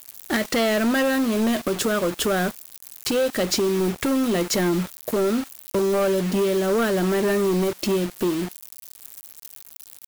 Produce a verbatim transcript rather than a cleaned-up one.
Atera ma rangine ocwak ocwak tye ka cimo tung lacam kun ongolo dye lawala ma rangine tye pink.